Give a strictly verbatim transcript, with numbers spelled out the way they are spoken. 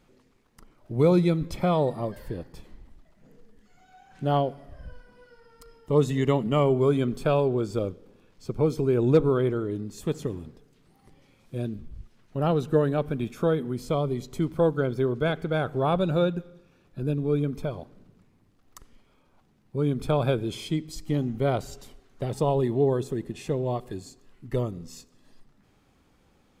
William Tell outfit. Now, those of you who don't know, William Tell was a, supposedly a liberator in Switzerland. And when I was growing up in Detroit, we saw these two programs. They were back-to-back, Robin Hood and then William Tell. William Tell had this sheepskin vest. That's all he wore so he could show off his guns.